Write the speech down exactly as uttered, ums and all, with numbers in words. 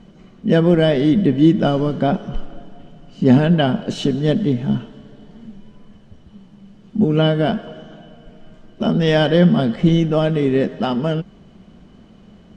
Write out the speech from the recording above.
မြတ်ဗုဒ္ဓဤတပည့်သာဝကယဟန္တာအရှင်မြတ်တွေဟာမူလကသံဃာထဲမှာခီးသွားနေတဲ့တာမန်